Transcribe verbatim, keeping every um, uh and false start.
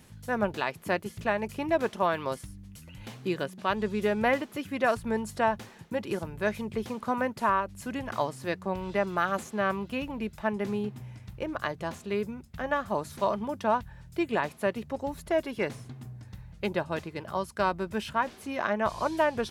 wenn man gleichzeitig kleine Kinder betreuen muss. Iris Brandewide meldet sich wieder aus Münster mit ihrem wöchentlichen Kommentar zu den Auswirkungen der Maßnahmen gegen die Pandemie im Alltagsleben einer Hausfrau und Mutter, die gleichzeitig berufstätig ist. In der heutigen Ausgabe beschreibt sie eine Online-Beschreibung